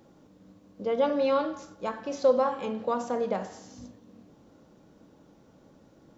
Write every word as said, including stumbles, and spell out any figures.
Jajangmyeon Yaki Soba and Quesadillas